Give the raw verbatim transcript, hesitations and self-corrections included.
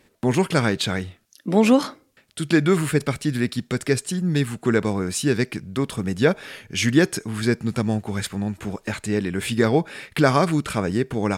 Bonjour Clara Etchari. Bonjour. Toutes les deux, vous faites partie de l'équipe podcasting, mais vous collaborez aussi avec d'autres médias. Juliette, vous êtes notamment correspondante pour R T L et Le Figaro. Clara, vous travaillez pour la